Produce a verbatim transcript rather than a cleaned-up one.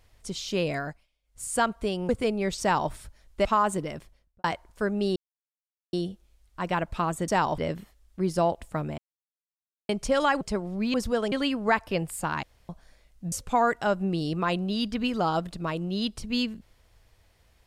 to share something within yourself that's positive. But for me, I got a positive result from it. Until I to re- was willing to really reconcile this part of me, my need to be loved, my need to be